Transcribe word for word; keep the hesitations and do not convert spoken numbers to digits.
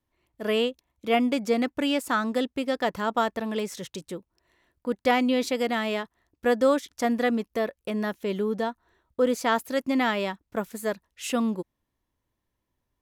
Ray രണ്ട് ജനപ്രിയ സാങ്കൽപ്പിക കഥാപാത്രങ്ങളെ സൃഷ്ടിച്ചു, കുറ്റാന്വേഷകനായ പ്രദോഷ് ചന്ദ്ര മിത്തർ എന്ന ഫെലൂദ, ഒരു ശാസ്ത്രജ്ഞനായ പ്രൊഫസർ ഷൊങ്കു.